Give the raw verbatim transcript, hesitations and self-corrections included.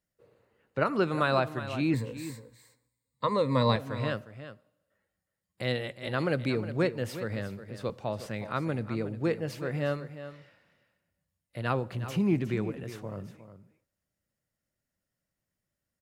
But I'm living my life for Jesus. I'm living my life for him. And, and I'm going to be a witness for him, is what Paul's saying. I'm going to be a witness for him, and I will continue to be a witness for him.